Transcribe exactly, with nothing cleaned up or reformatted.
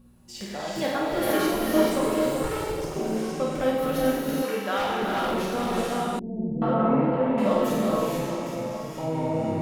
Не, там просто еще про про инфраструктуру, да, да, что